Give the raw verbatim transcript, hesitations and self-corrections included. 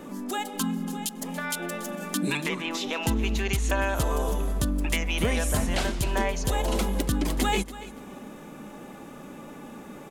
Baby, when you move it to the sound, baby, then your body looking nice.